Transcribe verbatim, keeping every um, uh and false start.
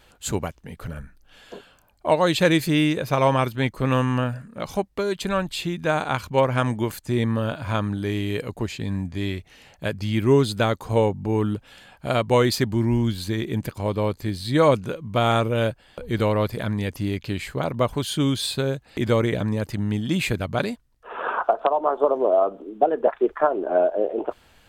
صحبت میکنم. آقای شریفی سلام عرض میکنم. خب چنانچه در اخبار هم گفتیم حمله کشنده دیروز در کابل باعث بروز انتقادات زیاد بر ادارات امنیتی کشور به خصوص اداره امنیت ملی شده. بله؟ سلام عرض میکنم. بله دقیقاً